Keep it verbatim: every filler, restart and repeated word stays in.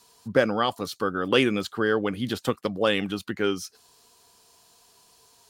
Ben Roethlisberger late in his career when he just took the blame just because